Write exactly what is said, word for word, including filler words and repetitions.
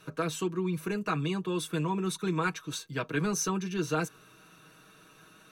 Trata sobre o enfrentamento aos fenômenos climáticos e a prevenção de desastres.